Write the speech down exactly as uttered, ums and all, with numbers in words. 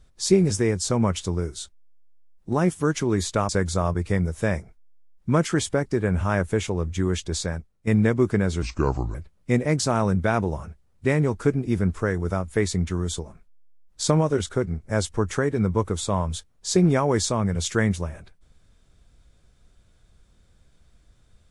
seeing as they had so much to lose. Life virtually stopped. Exile became the thing. Much respected and high official of Jewish descent, in Nebuchadnezzar's government, in exile in Babylon, Daniel couldn't even pray without facing Jerusalem. Some others couldn't, as portrayed in the Book of Psalms, sing Yahweh's song in a strange land.